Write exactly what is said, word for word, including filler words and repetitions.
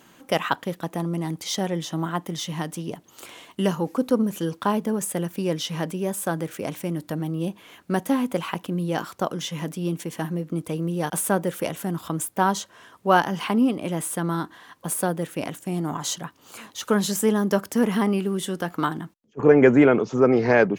حقيقة من انتشار الجماعات الجهادية. له كتب مثل القاعدة والسلفية الجهادية الصادر في ألفين وثمانية، متاهة الحاكمية أخطاء الجهاديين في فهم ابن تيمية الصادر في ألفين وخمسة عشر، والحنين إلى السماء الصادر في ألفين وعشرة. شكرا جزيلا دكتور هاني لوجودك معنا. شكرا جزيلا أستاذة نهاد.